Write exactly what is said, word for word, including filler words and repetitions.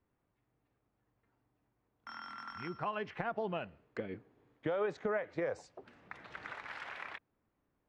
New College, Kappelman. Go. Go is correct, yes.